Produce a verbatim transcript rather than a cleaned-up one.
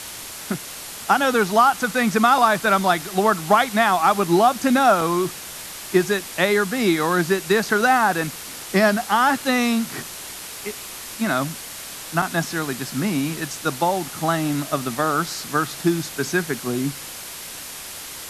I know there's lots of things in my life that I'm like, Lord, right now, I would love to know, is it A or B, or is it this or that? And and I think, it, you know, not necessarily just me, it's the bold claim of the verse, verse two specifically.